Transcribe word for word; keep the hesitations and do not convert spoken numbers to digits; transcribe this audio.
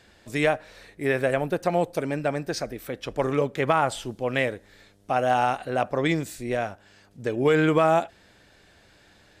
días y desde Ayamonte estamos tremendamente satisfechos por lo que va a suponer para la provincia de Huelva.